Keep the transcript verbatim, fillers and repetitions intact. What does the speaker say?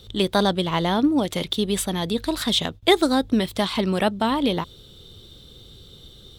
لطلب العلام وتركيب صناديق الخشب. اضغط مفتاح المربع للعلام